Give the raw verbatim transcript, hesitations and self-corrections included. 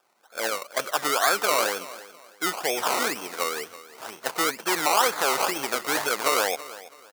Øh, og, og det er aldrig en uforudsigeligt noget. Altså, det, det er meget forudsigeligt at bygge et rød år.